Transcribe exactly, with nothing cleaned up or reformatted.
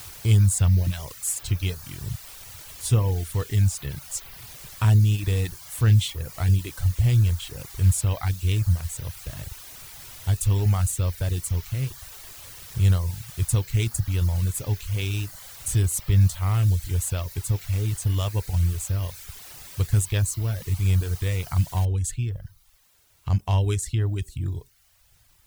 in someone else to give you. So, for instance, I needed friendship. I needed companionship. And so I gave myself that. I told myself that it's okay. You know, it's okay to be alone. It's okay to spend time with yourself. It's okay to love upon yourself. Because guess what? At the end of the day, I'm always here. I'm always here with you.